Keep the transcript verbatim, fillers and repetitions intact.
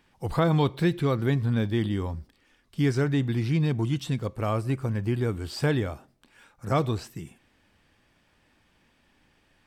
Obhajamo tretjo adventno nedeljo, ki je zaradi bližine božičnega praznika nedelja veselja, radosti.